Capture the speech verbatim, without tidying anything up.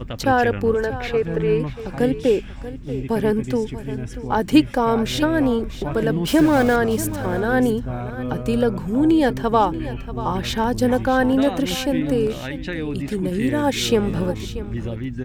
चारपूर्ण क्षेत्रे अकल्पे परंतु अधिकांशानि उपलभ्यमानानि स्थानानि अतिलघूनि अथवा आशाजनकानि न दृश्यन्ते इति नैराश्यं भवति।